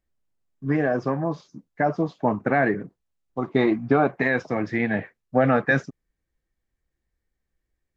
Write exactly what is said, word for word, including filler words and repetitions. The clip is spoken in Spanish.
Mira, somos casos contrarios, porque yo detesto el cine. Bueno, detesto